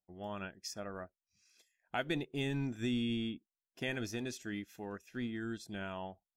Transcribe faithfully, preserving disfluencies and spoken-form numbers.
marijuana, et cetera. I've been in the cannabis industry for three years now,